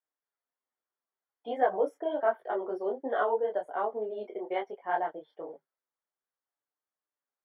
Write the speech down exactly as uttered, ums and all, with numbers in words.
Dieser Muskel rafft am gesunden Auge das Augenlid in vertikaler Richtung.